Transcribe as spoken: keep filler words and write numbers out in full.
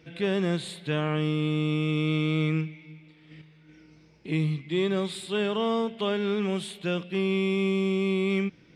نستعين اهدنا الصراط المستقيم